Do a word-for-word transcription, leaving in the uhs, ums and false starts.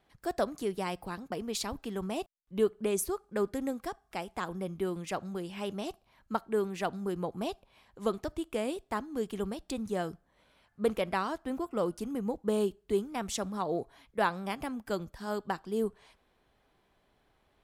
có tổng chiều dài khoảng bảy mươi sáu ki lô mét, được đề xuất đầu tư nâng cấp cải tạo nền đường rộng mười hai mét, mặt đường rộng mười một mét, vận tốc thiết kế tám mươi ki lô mét trên giờ. Bên cạnh đó, tuyến quốc lộ chín mươi mốt B, tuyến Nam Sông Hậu, đoạn ngã năm Cần Thơ, Bạc Liêu,